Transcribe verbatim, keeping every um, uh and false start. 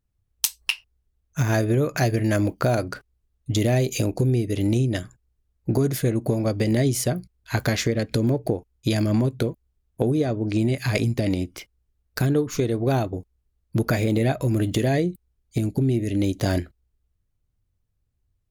Aha biro abiri na mukaaga Julayi enkumi ibiri niina, Godfrey Rukongwa Benaisa akashwera Tomoko Yamamoto ou yabugiine aha intaneti kandi obushwere bwabo bukahendera omuri Julayi enkumi ibiri n'etaano.